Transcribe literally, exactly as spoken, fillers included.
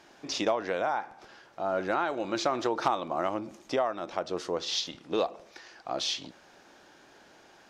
提到仁爱，呃，仁爱我们上周看了嘛，然后第二呢，他就说喜乐，啊，喜。